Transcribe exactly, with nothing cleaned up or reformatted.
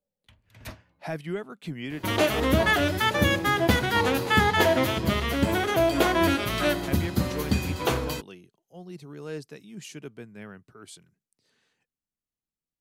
Have you ever commuted? Have you ever joined a meeting remotely, only to realize that you should have been there in person?